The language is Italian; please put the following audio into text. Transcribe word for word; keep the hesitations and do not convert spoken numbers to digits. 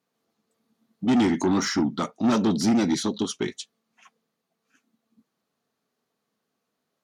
Viene riconosciuta una dozzina di sottospecie.